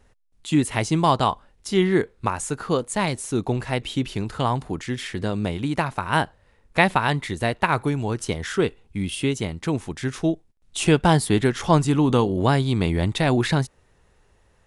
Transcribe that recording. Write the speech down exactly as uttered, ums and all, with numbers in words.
据财新报道，近日马斯克再次公开批评特朗普支持的美丽大法案，该法案旨在大规模减税与削减政府支出，却伴随着创纪录的五万亿美元债务上限。